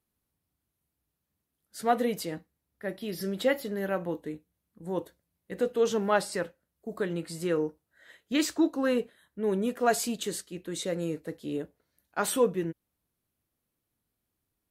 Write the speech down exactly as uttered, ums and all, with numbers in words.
Смотрите, какие замечательные работы. Вот, это тоже мастер-кукольник сделал. Есть куклы, ну, не классические, то есть они такие особенные.